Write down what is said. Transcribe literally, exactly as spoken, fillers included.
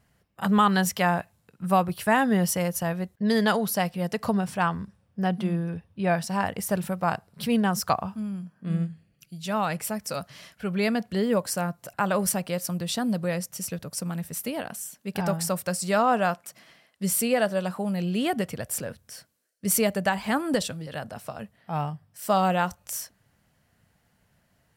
att mannen ska vara bekväm med att säga att så här, mina osäkerheter kommer fram när du mm. gör så här. Istället för bara, kvinnan ska. Mm. Mm. Ja, exakt så. Problemet blir ju också att alla osäkerheter som du känner börjar till slut också manifesteras. Vilket ja. också oftast gör att vi ser att relationer leder till ett slut. Vi ser att det där händer som vi är rädda för. Ja. För att